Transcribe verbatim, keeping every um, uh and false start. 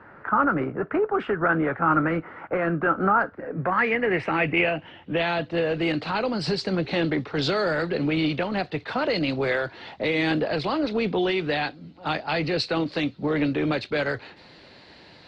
economy. The people should run the economy and uh, not buy into this idea that uh, the entitlement system can be preserved and we don't have to cut anywhere. And as long as we believe that, I, I just don't think we're going to do much better.